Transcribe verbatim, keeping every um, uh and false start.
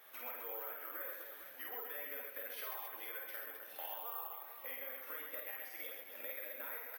You want to go around your wrist. You are then going to finish off, and you're going to turn the palm up, and you're going to create that X again, and make it a nice